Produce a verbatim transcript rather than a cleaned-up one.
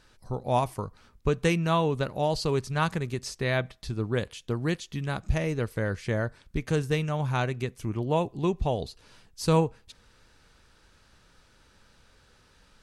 her offer. But they know that also it's not going to get stabbed to the rich. The rich do not pay their fair share because they know how to get through the lo- loopholes. So